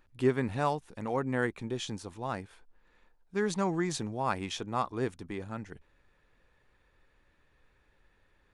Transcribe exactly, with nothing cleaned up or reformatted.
Given health and ordinary conditions of life, there is no reason why he should not live to be a hundred.